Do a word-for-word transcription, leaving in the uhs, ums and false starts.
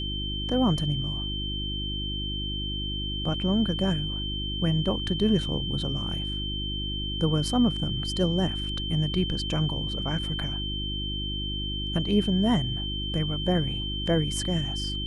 There aren't any more. But long ago, when Doctor Dolittle was alive, there were some of them still left in the deepest jungles of Africa. And even then, they were very, very scarce.